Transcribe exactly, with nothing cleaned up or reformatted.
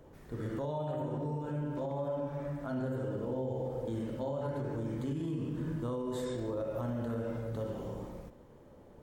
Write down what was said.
To be born of a woman born under the law in order to redeem those who were under the law.